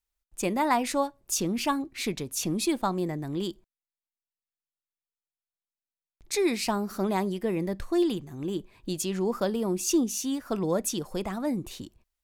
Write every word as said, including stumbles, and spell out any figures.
简单来说，情商是指情绪方面的能力。智商衡量一个人的推理能力，以及如何利用信息和逻辑回答问题。